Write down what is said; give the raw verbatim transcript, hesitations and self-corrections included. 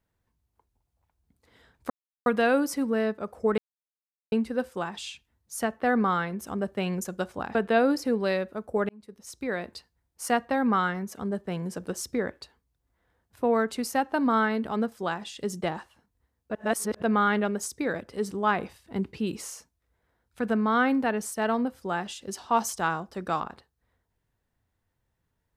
For those who live according to the flesh set their minds on the things of the flesh, but those who live according to the Spirit set their minds on the things of the Spirit. For to set the mind on the flesh is death, but to set the mind on the Spirit is life and peace. For the mind that is set on the flesh is hostile to God.